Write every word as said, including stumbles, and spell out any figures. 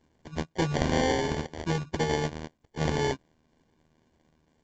tener siempre